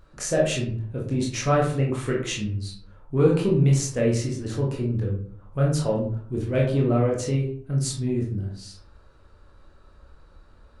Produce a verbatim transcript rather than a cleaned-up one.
Exception of these trifling frictions, work in Miss Stacy's little kingdom went on with regularity and smoothness.